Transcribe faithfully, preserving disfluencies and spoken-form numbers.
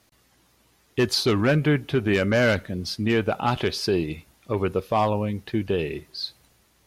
It surrendered to the Americans near the Attersee over the following two days.